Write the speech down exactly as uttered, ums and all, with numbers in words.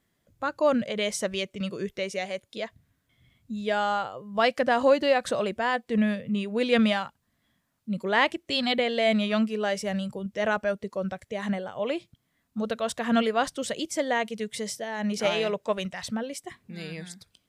pakon edessä vietti niinku yhteisiä hetkiä. Ja vaikka tämä hoitojakso oli päättynyt, niin Williamia niinku lääkittiin edelleen ja jonkinlaisia niinku terapeuttikontakteja hänellä oli. Mutta koska hän oli vastuussa itselääkityksestään, niin se Ai. ei ollut kovin täsmällistä. Niin just.